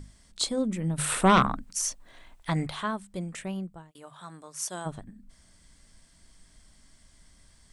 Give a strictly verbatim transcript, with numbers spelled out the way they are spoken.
children of France, and have been trained by your humble servant.